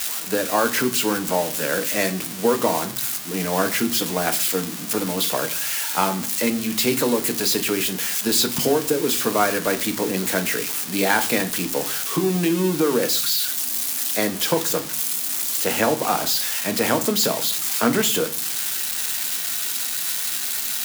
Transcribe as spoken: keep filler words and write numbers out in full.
that our troops were involved there and we're gone. You know, our troops have left for for the most part. Um, and you take a look at the situation, the support that was provided by people in country, the Afghan people, who knew the risks and took them to help us and to help themselves, understood.